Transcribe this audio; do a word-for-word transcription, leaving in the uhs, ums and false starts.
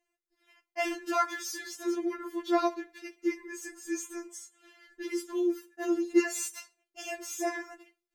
And Doctor Seuss does a wonderful job depicting this existence. It is both elitist and sad.